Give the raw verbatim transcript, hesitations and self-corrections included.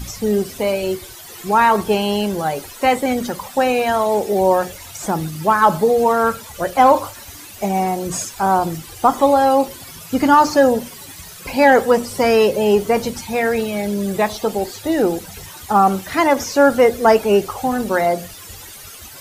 to, say, wild game like pheasant or quail or some wild boar or elk and um, buffalo. You can also pair it with, say, a vegetarian vegetable stew. Um, kind of serve it like a cornbread